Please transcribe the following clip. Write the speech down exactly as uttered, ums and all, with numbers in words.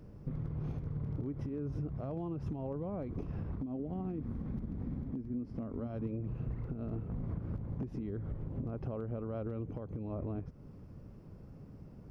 which is I want a smaller bike. My wife is going to start riding uh, this year. I taught her how to ride around the parking lot last